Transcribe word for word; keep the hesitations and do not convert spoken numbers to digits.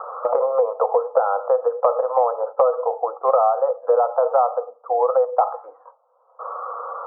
mantenimento costante del patrimonio storico-culturale della casata di Tours et Taxis.